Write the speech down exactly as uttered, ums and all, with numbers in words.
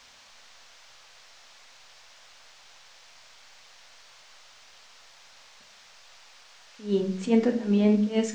Y siento también que es